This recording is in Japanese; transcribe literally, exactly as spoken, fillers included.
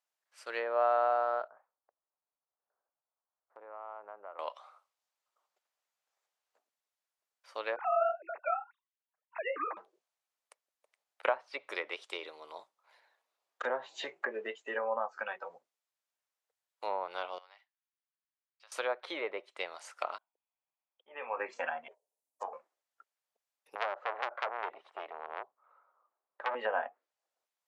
それはそれはなんだろうそれはプラスチックでできているもの。プラスチックでできているものは少ないと思う。おー、なるほどね。じゃあそれは木でできていますか？木でもできてないね。じゃあそれは紙でできているもの？紙じゃない。